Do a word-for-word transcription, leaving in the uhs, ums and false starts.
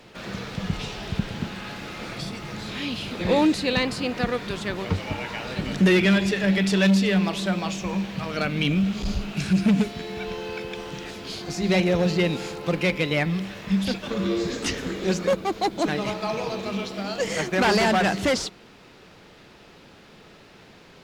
Un silenci interruptor, segur. Dediquem aquest silenci a Marcel Marceau, el gran mim. Si veia la gent per què callem. Vale, Andra, fes...